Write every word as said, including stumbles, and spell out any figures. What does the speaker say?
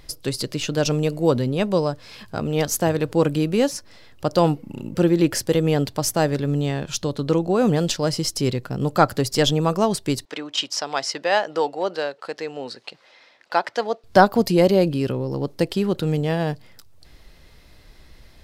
То есть это еще даже мне года не было. Мне ставили порги и без, потом провели эксперимент, поставили мне что-то другое, у меня началась истерика. Ну как, то есть я же не могла успеть приучить сама себя до года к этой музыке. Как-то вот так вот я реагировала. Вот такие вот у меня...